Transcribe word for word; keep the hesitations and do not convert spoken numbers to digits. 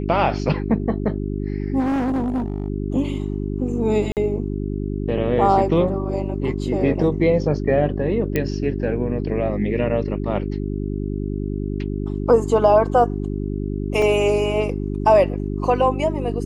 estás. Sí. Pero a ver, Ay, si tú, pero bueno, qué y, y si tú chévere. piensas quedarte ahí o piensas irte a algún otro lado, migrar a otra parte. Pues yo la verdad, eh, a ver, Colombia a mí me gusta